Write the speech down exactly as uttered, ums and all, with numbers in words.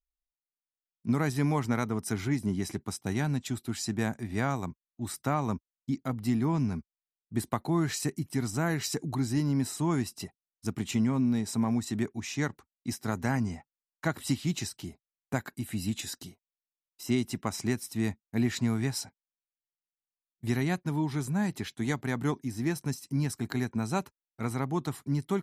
Но разве можно радоваться жизни, если постоянно чувствуешь себя вялым, усталым и обделенным, беспокоишься и терзаешься угрызениями совести за причиненный самому себе ущерб и страдания, как психические, так и физические? Все эти последствия лишнего веса. Вероятно, вы уже знаете, что я приобрел известность несколько лет назад, разработав не только